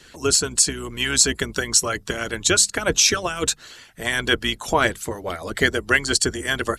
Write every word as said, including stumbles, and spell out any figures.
listen to music and things like that, and just kind of chill out and uh, be quiet for a while. Okay, that brings us to the end of our